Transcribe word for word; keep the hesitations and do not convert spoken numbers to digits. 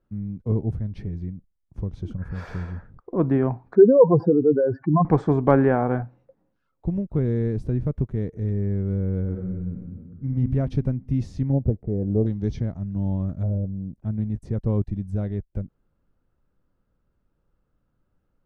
Mm, o, o francesi, forse sono francesi. Oddio, credevo fossero tedeschi, ma posso sbagliare. Comunque sta di fatto che eh, mi piace tantissimo perché loro invece hanno, ehm, hanno iniziato a utilizzare ta-